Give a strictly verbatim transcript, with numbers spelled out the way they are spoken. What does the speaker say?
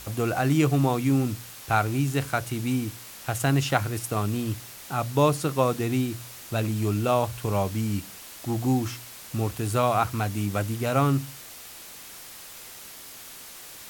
عبدالعلی همایون، پرویز خطیبی، حسن شهرستانی، عباس قادری، ولی الله ترابی، گوگوش، مرتضی احمدی و دیگران